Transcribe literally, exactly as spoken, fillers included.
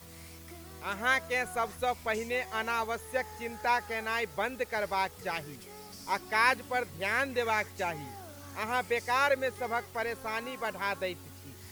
अहाँकेँ सबसँ पहिने अनावश्यक चिन्ता केनाइ बन्द करबाक चाही आ काज पर ध्यान देबाक चाही। अहाँ बेकारमे सभक परेशानी बढ़ा दैत छी।